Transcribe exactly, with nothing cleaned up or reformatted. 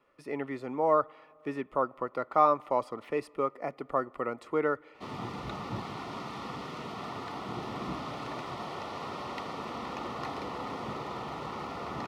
interviews, and more, visit Prague Report dot com. Follow us on Facebook, at The Prague Report on Twitter.